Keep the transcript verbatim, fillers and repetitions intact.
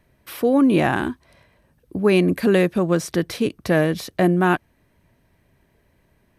California, when Calliope was detected in March